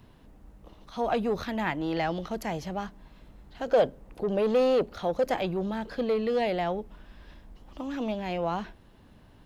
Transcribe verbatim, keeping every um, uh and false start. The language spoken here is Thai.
เขาอายุขนาดนี้แล้วมึงเข้าใจใช่ปะถ้าเกิดกูไม่รีบเขาก็จะอายุมากขึ้นเรื่อยๆแล้วต้องทำยังไงวะ